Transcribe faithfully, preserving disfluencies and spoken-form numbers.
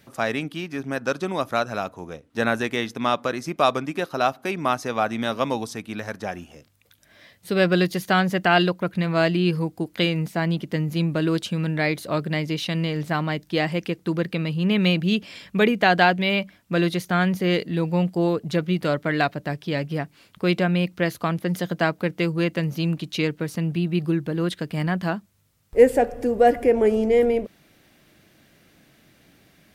Firing की जिसमें दर्जनों अफराद हलाक हो गए। जनाजे के इज्तिमा पर इसी पाबंदी के खिलाफ कई माह से वादी में गम और गुस्से की लहर जारी है। सुबह बलूचिस्तान से ताल्लुक़ रखने वाली हुकूक़ इंसानी की तंजीम बलोच ह्यूमन राइट्स ऑर्गेनाइजेशन ने इल्ज़ाम आयद किया है कि अक्टूबर के महीने में भी बड़ी तादाद में बलूचिस्तान से लोगों को जबरी तौर पर लापता किया गया। कोयटा में एक प्रेस कॉन्फ्रेंस से खिताब करते हुए तंजीम की चेयरपर्सन बीबी गुल बलोच का कहना था, इस अक्टूबर के महीने में